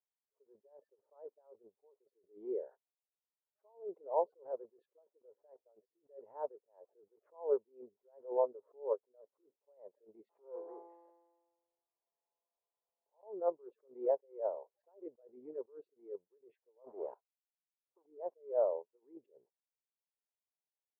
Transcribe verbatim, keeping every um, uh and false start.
to the deaths of five thousand porpoises a year. Trawling can also have a destructive effect on seabed habitats as the trawler beams drag along the floor can uproot plants and destroy reefs. All numbers from the F A O, cited by the University of British Columbia. For the F A O, the region.